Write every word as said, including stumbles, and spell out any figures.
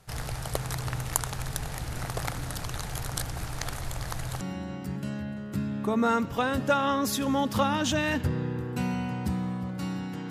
Comme un printemps sur mon trajet,